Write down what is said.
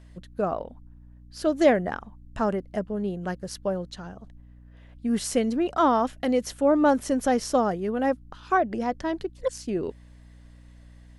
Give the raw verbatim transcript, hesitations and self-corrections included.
won't go. So there now, pouted Eponine like a spoiled child. You send me off, and it's four months since I saw you, and I've hardly had time to kiss you.